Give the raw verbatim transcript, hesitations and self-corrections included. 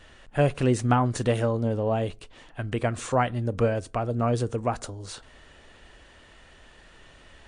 Hercules mounted a hill near the lake and began frightening the birds by the noise of the rattles.